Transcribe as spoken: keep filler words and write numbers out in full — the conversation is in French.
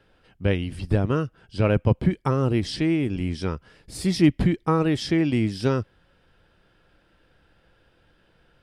Bien, évidemment, je n'aurais pas pu enrichir les gens. Si j'ai pu enrichir les gens